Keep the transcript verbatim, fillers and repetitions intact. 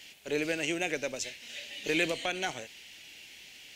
રેલવેના હિવ ના કહેતા પાછા, રેલવે પપ્પા ના હોય.